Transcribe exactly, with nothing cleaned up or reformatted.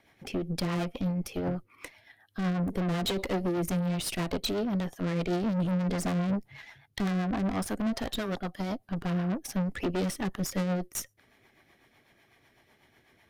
to dive into um, the magic of using your strategy and authority in human design. Um, I'm also going to touch a little bit about some previous episodes